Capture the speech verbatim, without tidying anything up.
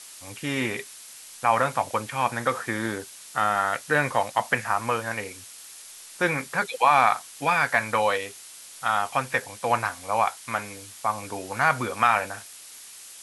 ของที่เราทั้งสองคนชอบนั่นก็คืออ่าเรื่องของ Oppenheimer นั่นเองซึ่งถ้าเกิดว่าว่ากันโดยอ่าคอนเซปต์ของตัวหนังแล้วอ่ะมันฟังดูน่าเบื่อมากเลยนะ